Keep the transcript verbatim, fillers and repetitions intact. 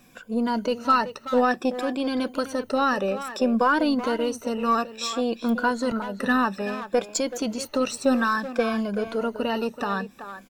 inadecvat, o atitudine nepăsătoare, schimbarea intereselor și, în cazuri mai grave, percepții distorsionate în legătură cu realitatea.